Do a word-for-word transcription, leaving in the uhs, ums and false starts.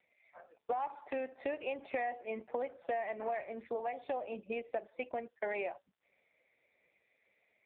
Blasco took interest in Pulitzer and were influential in his subsequent career.